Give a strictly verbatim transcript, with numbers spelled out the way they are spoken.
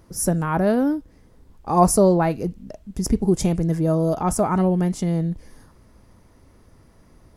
sonata. Also, like, just people who champion the viola. Also, honorable mention,